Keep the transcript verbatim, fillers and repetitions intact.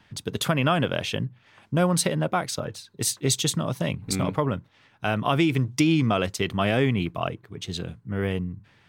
But the twenty-niner version, no one's hitting their backsides. It's it's just not a thing. It's mm. not a problem. Um, I've even de-mulleted my own e-bike, which is a Marin